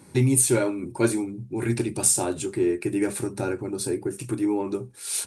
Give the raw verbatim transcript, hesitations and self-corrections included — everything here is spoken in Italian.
L'inizio è un- quasi un, un rito di passaggio che, che devi affrontare quando sei in quel tipo di mondo.